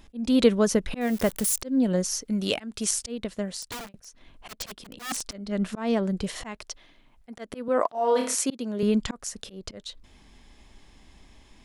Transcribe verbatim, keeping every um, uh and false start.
Indeed, it was apparent that the stimulus, in the empty state of their stomachs, had taken instant and violent effect, and that they were all exceedingly intoxicated.